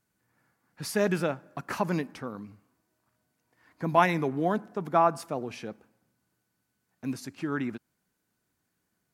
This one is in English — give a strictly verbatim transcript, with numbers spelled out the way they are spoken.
Hesed is a, a covenant term, combining the warmth of God's fellowship and the security of his